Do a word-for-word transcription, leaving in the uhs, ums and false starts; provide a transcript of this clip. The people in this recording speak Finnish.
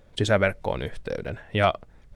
sisäverkkoon yhteyden. Ja